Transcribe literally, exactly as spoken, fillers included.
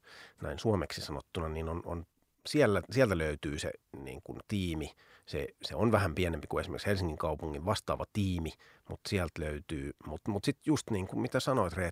näin suomeksi sanottuna, niin on, on siellä, sieltä löytyy se niin kuin tiimi. Se, se on vähän pienempi kuin esimerkiksi Helsingin kaupungin vastaava tiimi, mutta sieltä löytyy. Mutta mut sitten just niin kuin mitä sanoit, Reetta,